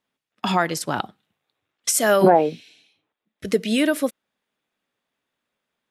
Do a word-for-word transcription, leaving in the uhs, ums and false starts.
hard as well. So right. the beautiful